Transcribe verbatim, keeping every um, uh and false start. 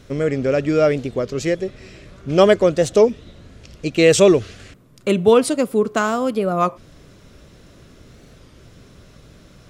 Me brindó la ayuda veinticuatro siete, no me contestó y quedé solo. El bolso que fue hurtado llevaba